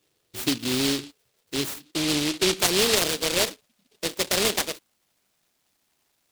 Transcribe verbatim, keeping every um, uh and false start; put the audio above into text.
sigui un, un camí a recorrer el que permeta que